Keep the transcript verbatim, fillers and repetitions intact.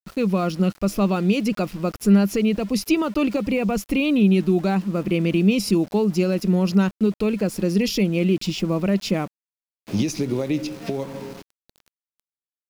и важных. По словам медиков, вакцинация недопустима только при обострении недуга. Во время ремиссии укол делать можно, но только с разрешения лечащего врача. Если говорить о